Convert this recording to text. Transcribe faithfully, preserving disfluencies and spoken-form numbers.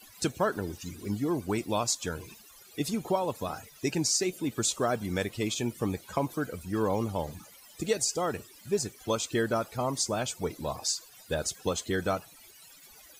to partner with you in your weight loss journey. If you qualify, they can safely prescribe you medication from the comfort of your own home. To get started, visit plushcare.com slash weight loss. That's plushcare dot com.